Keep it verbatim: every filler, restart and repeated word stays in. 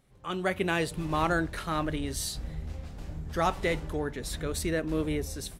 unrecognized modern comedies. Drop Dead Gorgeous. Go see that movie. It's this